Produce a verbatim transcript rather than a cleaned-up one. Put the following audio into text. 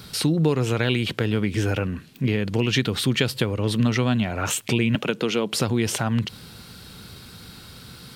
Súbor zrelých peľových zrn je dôležitou súčasťou rozmnožovania rastlín, pretože obsahuje samčie